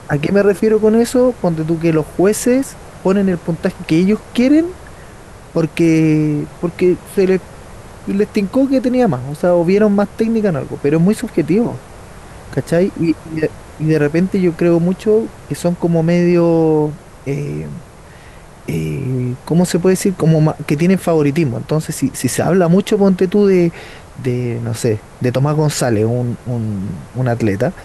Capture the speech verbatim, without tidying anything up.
¿A qué me refiero con eso? Ponte tú que los jueces ponen el puntaje que ellos quieren porque, porque se les, les tincó que tenía más, o sea, o vieron más técnica en algo, pero es muy subjetivo, ¿cachai? Y, y de, y de repente yo creo mucho que son como medio, eh, eh, ¿cómo se puede decir? Como ma- que tienen favoritismo. Entonces, si, si se habla mucho, ponte tú de, de, no sé, de Tomás González, un, un, un atleta.